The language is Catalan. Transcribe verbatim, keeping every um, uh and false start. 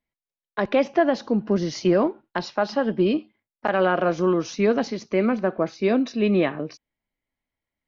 Aquesta descomposició es fa servir per a la resolució de sistemes d'equacions lineals.